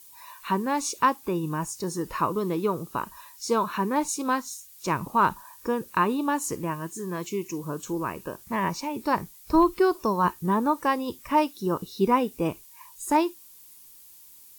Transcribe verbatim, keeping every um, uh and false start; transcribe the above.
話し合っています就是讨论的用法，是用話します讲话跟会います两个字呢去组合出来的。那下一段，東京都はなのかに会議を開いて、